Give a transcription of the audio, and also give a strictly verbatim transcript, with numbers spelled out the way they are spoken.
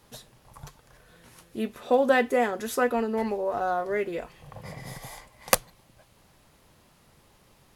You hold that down, just like on a normal uh, radio.